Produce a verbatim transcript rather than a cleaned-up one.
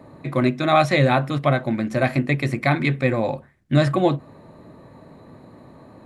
que conecte una base de datos para convencer a gente que se cambie, pero no es como